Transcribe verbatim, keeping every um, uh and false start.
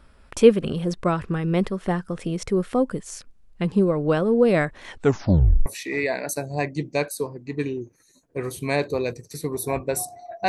Activity has brought my mental faculties to a focus, and you are well aware the معرفش ايه يعني، مثلا هتجيب داكس وهتجيب ال- الرسومات ولا تكتسب الرسومات بس.